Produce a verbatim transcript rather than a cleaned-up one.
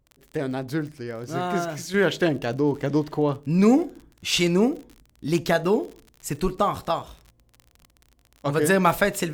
T'es un adulte, Léa. Ah. Qu'est-ce que tu veux acheter un cadeau? Cadeau de quoi? Nous, chez nous, les cadeaux, c'est tout le temps en retard. On okay. va dire, ma fête, c'est le...